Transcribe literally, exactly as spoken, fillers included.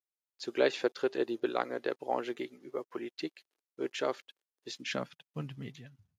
Zugleich vertritt er die Belange der Branche gegenüber Politik, Wirtschaft, Wissenschaft und Medien.